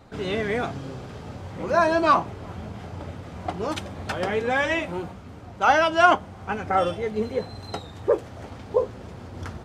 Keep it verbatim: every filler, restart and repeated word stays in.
Ini没有。我看见没有？嗯。Saya ini. Saya làm sao? Anh là tao được cái gì đi.